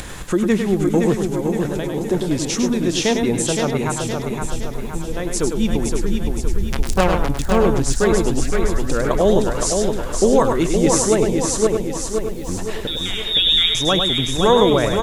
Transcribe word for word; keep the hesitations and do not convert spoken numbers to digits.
For either he will be overthrown, or the knight will think he is truly the champion sent on behalf of the knight so evilly, eternal disgrace will disgrace her and all of us. Or if he is slain, his life will be thrown away.